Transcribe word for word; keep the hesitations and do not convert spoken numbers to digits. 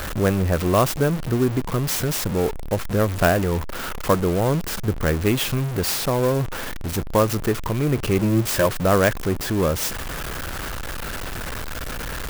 When we have lost them, do we become sensible of their value? For the want, the privation, the sorrow is the positive communicating itself directly to us.